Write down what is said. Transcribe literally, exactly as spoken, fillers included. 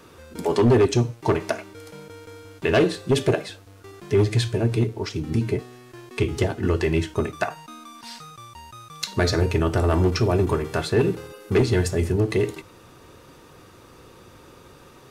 Botón derecho, conectar. Le dais y esperáis. Tenéis que esperar que os indique que ya lo tenéis conectado. Vais a ver que no tarda mucho, ¿vale?, en conectarse él. ¿Veis? Ya me está diciendo que